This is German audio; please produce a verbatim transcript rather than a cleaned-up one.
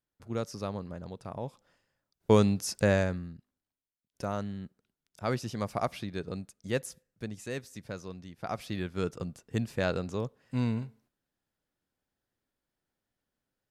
Bruder zusammen und meiner Mutter auch. Und ähm, dann habe ich dich immer verabschiedet und jetzt bin ich selbst die Person, die verabschiedet wird und hinfährt und so. Mhm.